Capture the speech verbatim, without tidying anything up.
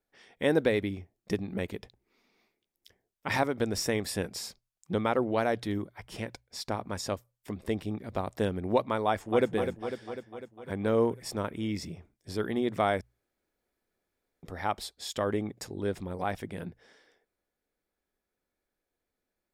and the baby didn't make it. I haven't been the same since. No matter what I do, I can't stop myself from thinking about them and what my life would have been. I know it's not easy. Is there any advice? Perhaps starting to live my life again.